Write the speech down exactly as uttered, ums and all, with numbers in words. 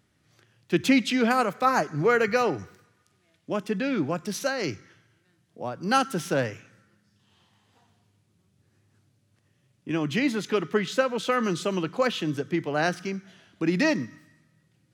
to teach you how to fight and where to go, what to do, what to say, what not to say. You know, Jesus could have preached several sermons, some of the questions that people ask him, but he didn't.